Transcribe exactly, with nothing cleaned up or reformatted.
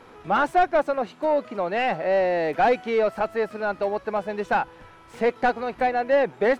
まさかその飛行機のね、えー、外形を撮影するなんて思ってませんでした。せっかくの機会なんでベス